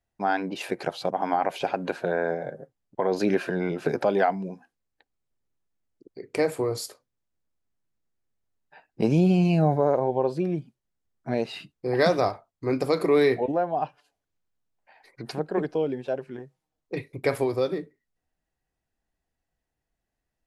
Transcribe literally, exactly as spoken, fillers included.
ما عنديش فكرة بصراحة، ما اعرفش حد في برازيلي في ال... في ايطاليا عموما. كافو يا اسطى. يعني هو هو برازيلي. ماشي. يا جدع ما انت فاكره ايه؟ والله ما اعرف، كنت فاكره ايطالي مش عارف ليه. كافو ايطالي.